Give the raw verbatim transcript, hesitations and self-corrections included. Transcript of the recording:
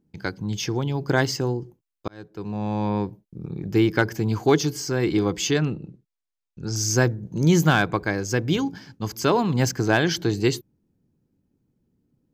никак ничего не украсил, поэтому да и как-то не хочется, и вообще за... не знаю, пока я забил, но в целом мне сказали, что здесь